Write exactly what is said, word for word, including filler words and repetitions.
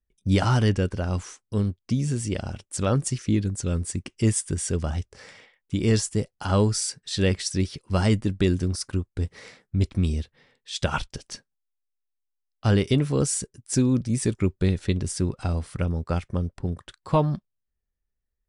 Jahre darauf und dieses Jahr zwanzig vierundzwanzig ist es soweit. Die erste Aus-Weiterbildungsgruppe mit mir startet. Alle Infos zu dieser Gruppe findest du auf ramon gartmann punkt com